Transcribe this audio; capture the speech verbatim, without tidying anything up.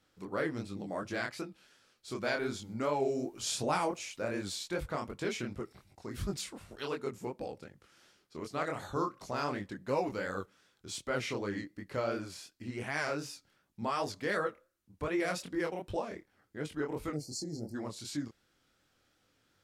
the Ravens and Lamar Jackson. So that is no slouch. That is stiff competition, but Cleveland's a really good football team. So it's not going to hurt Clowney to go there, especially because he has Myles Garrett, but he has to be able to play. He has to be able to finish the season if he wants to see the